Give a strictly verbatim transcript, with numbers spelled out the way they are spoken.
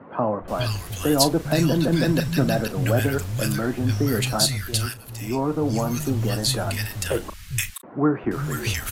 power plants. They all depend on depend, no matter the weather, emergency, or time of day. You're the ones who get it done. We're here for you.